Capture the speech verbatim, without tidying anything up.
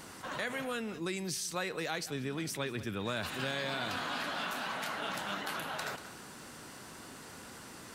Everyone leans slightly, actually, they lean slightly to the left. They, uh...